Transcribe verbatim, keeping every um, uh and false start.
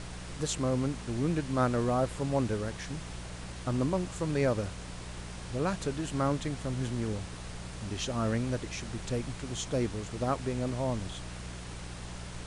At this moment the wounded man arrived from one direction, and the monk from the other, the latter dismounting from his mule, and desiring that it should be taken to the stables without being unharnessed.